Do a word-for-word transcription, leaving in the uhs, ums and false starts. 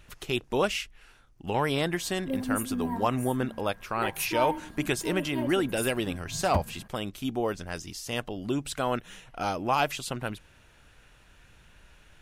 Kate Bush, Laurie Anderson in terms of the one-woman electronic show, because Imogen really does everything herself. She's playing keyboards and has these sample loops going. Uh, live, she'll sometimes